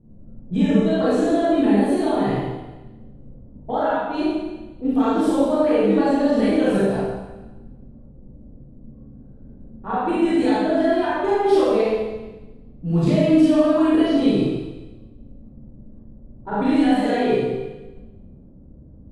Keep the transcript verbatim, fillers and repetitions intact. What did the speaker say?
ये रुपए पैसे मैंने अपनी मेहनत से कमाए हैं, और आपकी इन फालतू शौकों पर मैं एक भी पैसा खर्च नहीं कर सकता। आपकी तीर्थ यात्रा जाने आपके अपने शौक है, मुझे इन चीजों में कोई इंटरेस्ट नहीं है। आप प्लीज यहाँ से जाइए।